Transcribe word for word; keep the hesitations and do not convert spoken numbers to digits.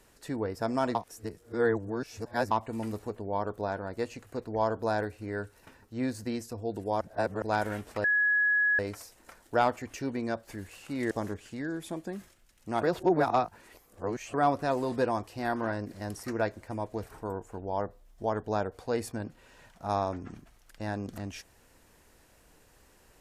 two ways. I'm not even the very worst as optimum to put the water bladder. I guess you could put the water bladder here, use these to hold the water bladder in place, route your tubing up through here, under here or something. Not real. We'll uh, around with that a little bit on camera and, and see what I can come up with for, for water, water bladder placement, um, and, and